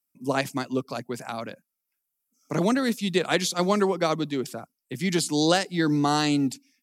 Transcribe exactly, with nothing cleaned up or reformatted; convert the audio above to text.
life might look like without it. But I wonder if you did. I just, I wonder what God would do with that. If you just let your mind